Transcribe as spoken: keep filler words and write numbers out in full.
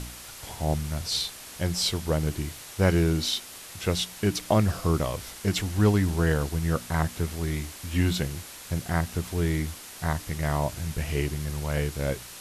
calmness and serenity that is just, it's unheard of. It's really rare when you're actively using and actively acting out and behaving in a way that